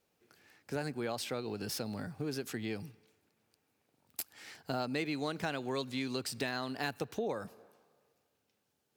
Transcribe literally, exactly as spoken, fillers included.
Because I think we all struggle with this somewhere. Who is it for you? Uh, maybe one kind of worldview looks down at the poor.